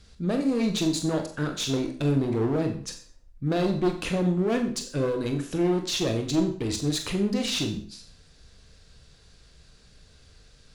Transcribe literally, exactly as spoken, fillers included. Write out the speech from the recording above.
Many agents not actually earning a rent may become rent earning through a change in business conditions.